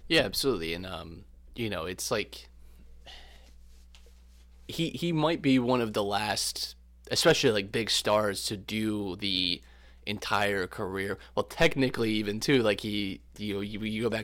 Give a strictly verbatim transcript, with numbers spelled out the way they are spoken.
Yeah, absolutely. And, um, you know, it's like he he might be one of the last, especially like big stars, to do the entire career. Well, technically even too, like he, you know, you, you go back